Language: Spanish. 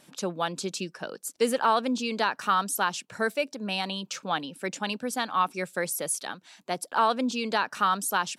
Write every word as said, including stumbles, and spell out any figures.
to one to two coats. Visit oliveandjune.com slash perfectmanny20 for twenty percent off your first system. That's oliveandjune.com slash